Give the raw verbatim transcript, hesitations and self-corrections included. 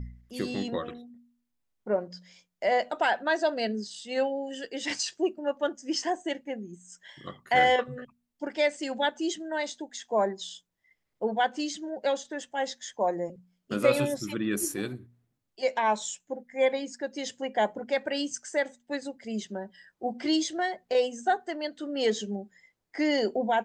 Que e, eu concordo. Pronto. Uh, opa, mais ou menos, eu, eu já te explico o meu ponto de vista acerca disso. Okay. Um, porque é assim, o batismo não és tu que escolhes. O batismo é os teus pais que escolhem. Mas achas um que deveria sentido... ser? Eu acho, porque era isso que eu te ia explicar, porque é para isso que serve depois o crisma. O crisma é exatamente o mesmo que o batismo